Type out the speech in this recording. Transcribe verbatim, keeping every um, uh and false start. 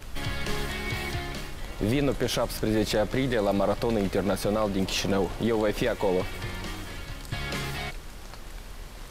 Vină pe șaptesprezece aprilie la Maratonul Internațional din Chișinău. Eu voi fi acolo.